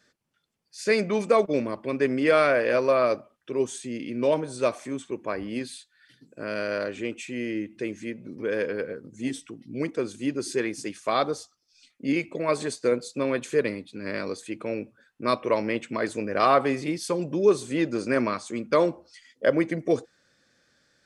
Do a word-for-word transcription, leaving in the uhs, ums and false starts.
Sem dúvida alguma, a pandemia ela trouxe enormes desafios para o país. Uh, a gente tem vido, é, visto muitas vidas serem ceifadas e com as gestantes não é diferente, né? Elas ficam naturalmente mais vulneráveis e são duas vidas, né, Márcio? Então, é muito importante